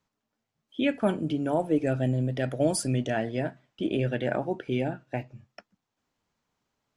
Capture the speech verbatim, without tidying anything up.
Hier konnten die Norwegerinnen mit der Bronzemedaille die Ehre der Europäer retten.